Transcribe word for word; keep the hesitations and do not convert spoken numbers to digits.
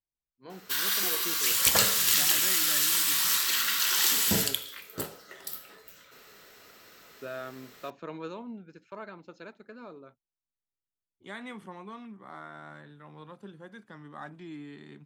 ممكن ممكن بسيطة بس. طب في رمضان بتتفرج على مسلسلات وكده ولا؟ يعني في رمضان بيبقى الرمضانات اللي فاتت كان بيبقى عندي